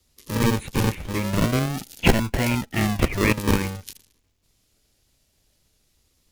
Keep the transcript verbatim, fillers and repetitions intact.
roasters linoleum, champagne and red wine.